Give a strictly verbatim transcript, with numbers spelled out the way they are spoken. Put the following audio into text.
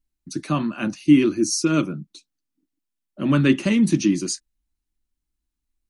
to come and heal his servant. And when they came to Jesus,